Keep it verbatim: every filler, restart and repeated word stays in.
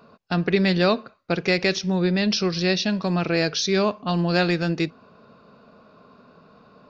En primer lloc, perquè aquests moviments sorgeixen com a reacció al model identitari